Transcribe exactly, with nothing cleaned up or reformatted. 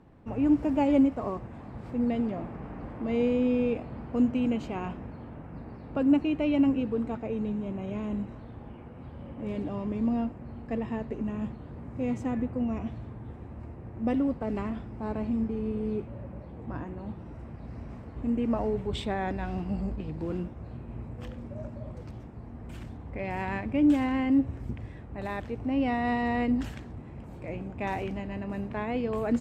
Yung kagaya nito, oh, tingnan nyo, may unti na siya. Pag nakita yan ng ibon, kakainin niya na yan. Ayan, oh, may mga kalahati na. Kaya sabi ko nga, balutan na para hindi maano, hindi maubos siya ng ibon. Kaya ganyan, malapit na yan, kain-kain na na naman tayo.